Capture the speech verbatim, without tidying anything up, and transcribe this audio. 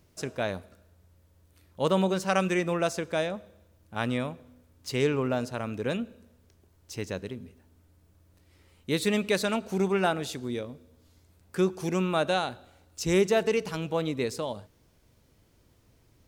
놀랐을까요? 얻어먹은 사람들이 놀랐을까요? 아니요. 제일 놀란 사람들은 제자들입니다. 예수님께서는 그룹을 나누시고요. 그 그룹마다 제자들이 당번이 돼서